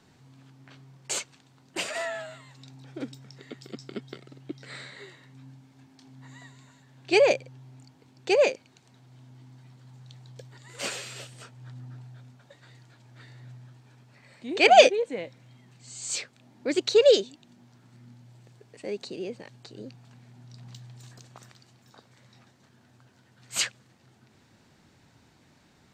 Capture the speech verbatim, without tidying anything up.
Get it. Get it. Get it. What is it? Where's the kitty? Is that a kitty? It's not a kitty.